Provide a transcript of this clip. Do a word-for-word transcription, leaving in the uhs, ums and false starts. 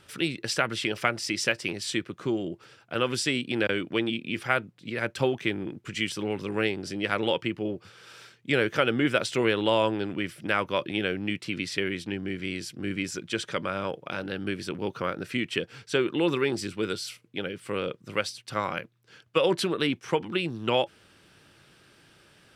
establishing a fantasy setting is super cool. And obviously, you know, when you, you've had you had Tolkien produce The Lord of the Rings, and you had a lot of people, you know, kind of move that story along, and we've now got, you know, new T V series, new movies, movies that just come out, and then movies that will come out in the future. So Lord of the Rings is with us, you know, for the rest of time. But ultimately, probably not